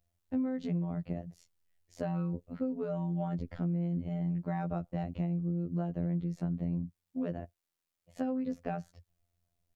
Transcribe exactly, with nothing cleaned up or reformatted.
emerging markets. So who will want to come in and grab up that kangaroo leather and do something with it? So we discussed